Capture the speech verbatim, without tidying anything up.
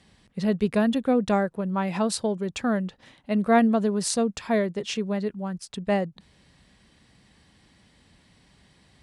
It had begun to grow dark when my household returned, and grandmother was so tired that she went at once to bed.